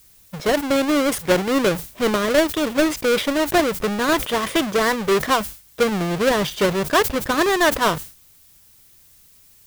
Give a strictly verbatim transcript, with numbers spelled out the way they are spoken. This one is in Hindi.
जब मैंने इस गर्मी में हिमालय के हिल स्टेशनों पर इतना ट्रैफिक जैम देखा तो मेरे आश्चर्य का ठिकाना न था।